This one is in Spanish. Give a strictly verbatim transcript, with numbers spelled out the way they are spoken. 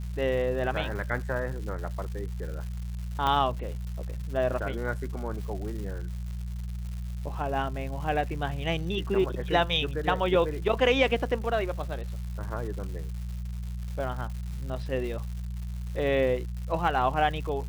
De, de la main. En la cancha es, no, en la parte de izquierda. Ah, ok, ok. La de Rafinha. También así como Nico Williams. Ojalá, men, ojalá, te imaginas. Nico y Lamin. Yo, yo, yo, yo, yo creía que esta temporada iba a pasar eso. Ajá, yo también. Pero ajá, no se dio. Eh, ojalá, ojalá Nico